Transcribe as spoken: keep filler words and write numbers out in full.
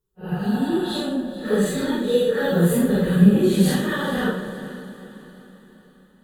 कसरत देखकर वजन बढ़ाने में झिझक रहा था।